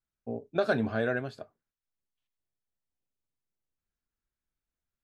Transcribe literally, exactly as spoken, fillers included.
お中にも入られました？